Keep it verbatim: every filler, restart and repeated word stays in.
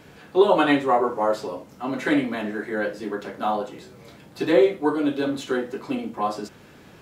Hello, my name is Robert Barslow. I'm a training manager here at Zebra Technologies. Today we're going to demonstrate the cleaning process.